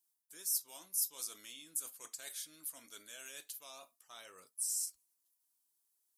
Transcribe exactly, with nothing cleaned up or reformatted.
This once was a means of protection from the Neretva pirates.